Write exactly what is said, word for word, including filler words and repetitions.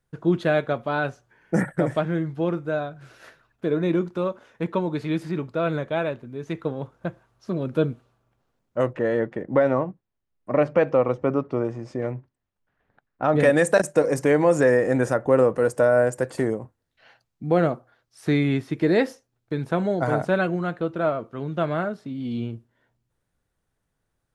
escucha, capaz, capaz no le importa. Pero un eructo es como que si lo hubieses eructado en la cara, ¿entendés? Es como, es un montón. Ok, ok. Bueno, respeto, respeto tu decisión. Aunque en Bien, esta estu- estuvimos de- en desacuerdo, pero está, está chido. bueno, si, si querés, pensamos, Ajá. pensar en alguna que otra pregunta más y,